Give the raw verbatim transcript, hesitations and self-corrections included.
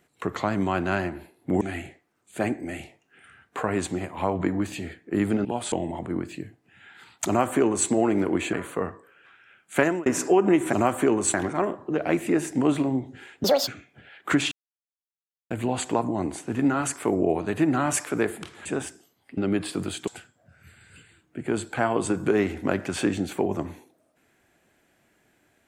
proclaim my name, with me, thank me, praise me. I will be with you. Even in lost storm, I'll be with you. And I feel this morning that we should for families, ordinary families. And I feel the same. I don't, the atheist, Muslim, Jewish, Christian, they've lost loved ones. They didn't ask for war. They didn't ask for their, just in the midst of the storm. Because powers that be make decisions for them.